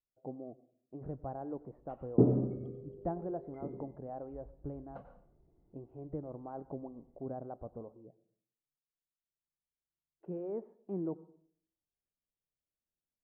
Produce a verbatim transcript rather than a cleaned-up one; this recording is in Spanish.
como en reparar lo que está peor, y tan relacionados con crear vidas plenas en gente normal como en curar la patología. Que es en lo